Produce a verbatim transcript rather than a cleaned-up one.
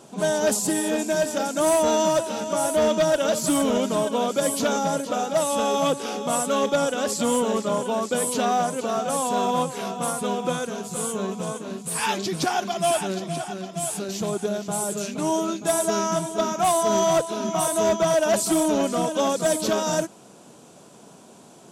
مسین زنات منو برسون آقا به کربلا، منو برسون آقا به کربلا، منو برسون هرکی کربلا شده مجنون دلم برات، منو برسون آقا به کربلا.